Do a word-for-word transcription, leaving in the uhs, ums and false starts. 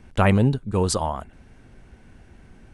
Diamond goes on.